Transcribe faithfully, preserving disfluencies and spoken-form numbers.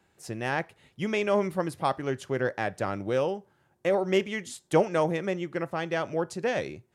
Sinak. You may know him from his popular Twitter at Don Will, or maybe you just don't know him and you're going to find out more today.